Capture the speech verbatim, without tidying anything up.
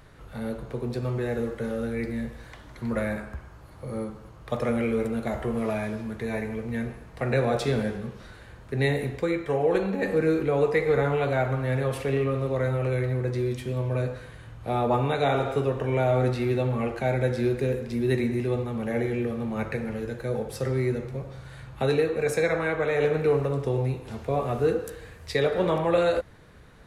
ഇപ്പോൾ കുഞ്ചൻ നമ്പ്യാർ തൊട്ട് അത് കഴിഞ്ഞ് നമ്മുടെ പത്രങ്ങളിൽ വരുന്ന കാർട്ടൂണുകളായാലും മറ്റു കാര്യങ്ങളും ഞാൻ പണ്ടേ വാച്ച് ചെയ്യുമായിരുന്നു. പിന്നെ ഇപ്പോൾ ഈ ട്രോളിൻ്റെ ഒരു ലോകത്തേക്ക് വരാനുള്ള കാരണം ഞാൻ ഓസ്ട്രേലിയയിൽ വന്ന് കുറേ നാൾ കഴിഞ്ഞ് ഇവിടെ ജീവിച്ചു. നമ്മുടെ വന്ന കാലത്ത് തൊട്ടുള്ള ആ ഒരു ജീവിതം, ആൾക്കാരുടെ ജീവിത ജീവിത രീതിയിൽ വന്ന മലയാളികളിൽ വന്ന മാറ്റങ്ങൾ, ഇതൊക്കെ ഒബ്സർവ് ചെയ്തപ്പോൾ അതിൽ രസകരമായ പല എലമെൻറ്റും ഉണ്ടെന്ന് തോന്നി. അപ്പോൾ അത് ചിലപ്പോൾ നമ്മൾ